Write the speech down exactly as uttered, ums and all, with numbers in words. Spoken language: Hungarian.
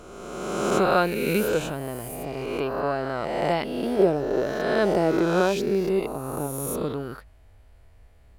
Soha nem szerették volna, de így alakult, nem tehetünk mást, mint hogy alkalmazkodunk.